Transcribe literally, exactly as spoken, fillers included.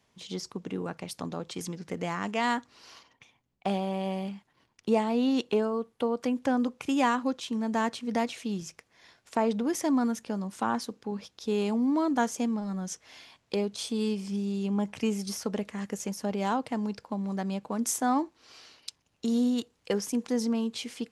A gente descobriu a questão do autismo e do T D A H. É, E aí eu tô tentando criar a rotina da atividade física. Faz duas semanas que eu não faço, porque uma das semanas eu tive uma crise de sobrecarga sensorial, que é muito comum da minha condição, e eu simplesmente fiquei